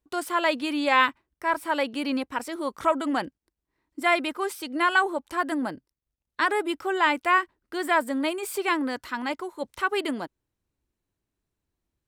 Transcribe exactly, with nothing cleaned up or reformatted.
Auto सालायगिरिया car सालायगिरिनि फारसे होख्रावदोंमोन, जाय बिखौ सिगनालाव होबथादोंमोन आरो बिखौ लाइटआ गोजा जोंनायनि सिगांनो थांनायखौ होबथाफैदोंमोन।